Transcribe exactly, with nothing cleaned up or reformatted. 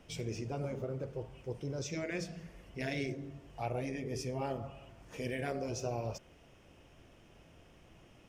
solicitando diferentes postulaciones y ahí, a raíz de que se van generando esas